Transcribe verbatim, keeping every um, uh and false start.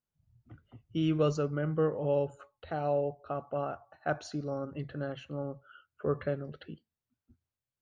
He was a member of Tau Kappa Epsilon International Fraternity.